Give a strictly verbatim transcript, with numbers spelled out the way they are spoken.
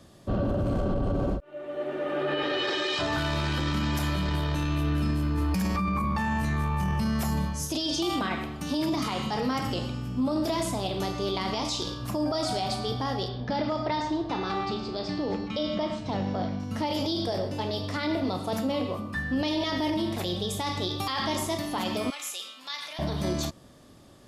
Shriji Mart Hind hyper market Mundra શહેર મધ્યે લાવ્યા છે ખૂબ જ વ્યાજબી ભાવે ઘર વપરાશની તમામ ચીજ વસ્તુઓ એક જ સ્થળ પર ખરીદી કરો અને ખાંડ મફત મેળવો. મહિનાભરની ખરીદી સાથે આકર્ષક ફાયદો મળશે માત્ર અહીં જ.